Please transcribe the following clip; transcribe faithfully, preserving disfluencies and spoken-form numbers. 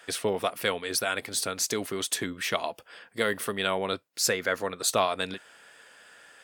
flaw of that film is that Anakin's turn still feels too sharp. Going from, you know, I want to save everyone at the start, and then